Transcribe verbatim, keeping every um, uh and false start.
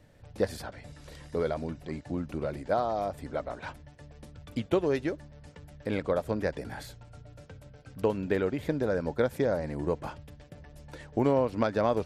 Ya se sabe, lo de la multiculturalidad y bla, bla, bla. Y todo ello en el corazón de Atenas, donde el origen de la democracia en Europa. Unos mal llamados